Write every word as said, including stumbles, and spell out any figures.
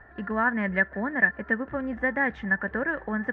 И главное для Конора – это выполнить задачу, на которую он